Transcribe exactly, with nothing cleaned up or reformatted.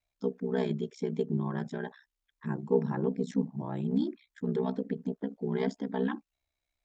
তো পুরা এদিক সেদিক নড়াচড়া। ভাগ্য ভালো কিছু হয়নি, সুন্দর মতো পিকনিকটা করে আসতে পারলাম।